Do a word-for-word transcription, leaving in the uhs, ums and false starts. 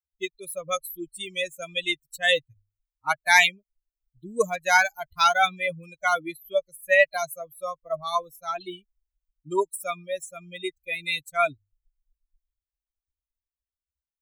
व्यक्तित्व सभक सूची में सम्मिलित छथि आ टाइम दू हजार अठारह में हुनका विश्वक सय टा सबसँ प्रभावशाली लोक सभ में सम्मिलित कयने छल।